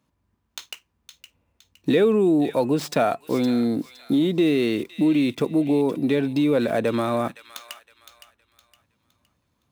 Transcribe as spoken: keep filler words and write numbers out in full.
Lewru Agusta un nyide ɓuri toɓugo nder diwaal adamaawa.